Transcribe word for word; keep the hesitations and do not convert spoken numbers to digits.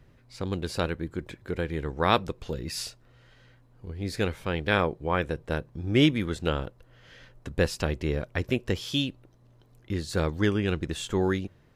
Someone decided it'd be a good, good idea to rob the place. Well, he's going to find out why that, that maybe was not the best idea. I think the heat is uh, really going to be the story.